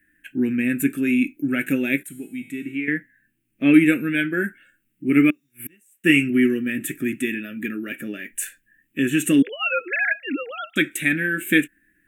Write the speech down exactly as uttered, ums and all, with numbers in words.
romantically recollect what we did here. Oh, you don't remember? What about this thing we romantically did and I'm going to recollect? It's just a lot of, like ten or fifteen